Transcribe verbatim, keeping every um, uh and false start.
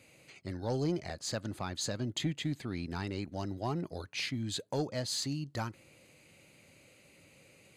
Enrolling at seven five seven, two two three, nine eight one one or choose O S C dot com.